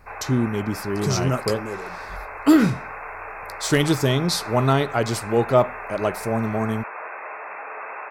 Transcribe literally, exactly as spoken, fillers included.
two, maybe three, and you're I not quit. Committed. Stranger Things, one night I just woke up at like four in the morning.